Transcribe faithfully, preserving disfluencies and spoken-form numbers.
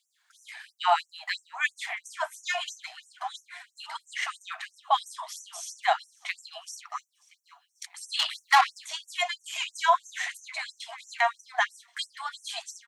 呃，你的无论是测试压力的一种，你都受到这个放松信息的这个影响。所以，那我们今天的聚焦就是在这个平台当中呢，更多的去讲